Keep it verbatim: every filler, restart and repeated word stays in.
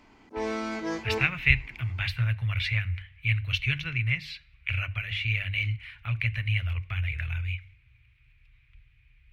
Estava fet amb pasta de comerciant i en qüestions de diners reapareixia en ell el que tenia del pare i de l'avi.